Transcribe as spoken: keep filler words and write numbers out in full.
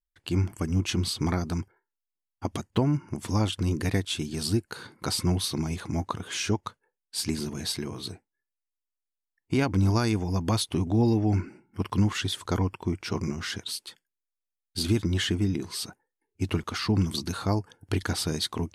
таким вонючим смрадом. А потом влажный горячий язык коснулся моих мокрых щек, слизывая слезы. Я обняла его лобастую голову, уткнувшись в короткую черную шерсть. Зверь не шевелился и только шумно вздыхал, прикасаясь к руке.